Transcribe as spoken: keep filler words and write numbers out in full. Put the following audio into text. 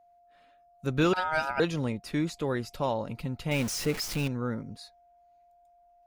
The building was originally two stories tall and contained sixteen rooms.